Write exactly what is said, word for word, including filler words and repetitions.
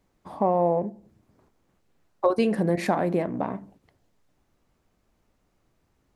然后头顶可能少一点吧。